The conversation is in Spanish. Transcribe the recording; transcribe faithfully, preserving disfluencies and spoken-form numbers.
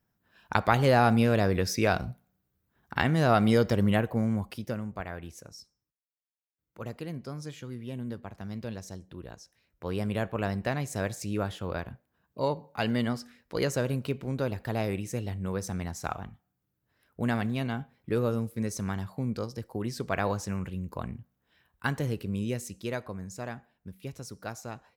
A Paz le daba miedo la velocidad. A mí me daba miedo terminar como un mosquito en un parabrisas. Por aquel entonces yo vivía en un departamento en las alturas. Podía mirar por la ventana y saber si iba a llover. O, al menos, podía saber en qué punto de la escala de grises las nubes amenazaban. Una mañana, luego de un fin de semana juntos, descubrí su paraguas en un rincón. Antes de que mi día siquiera comenzara, me fui hasta su casa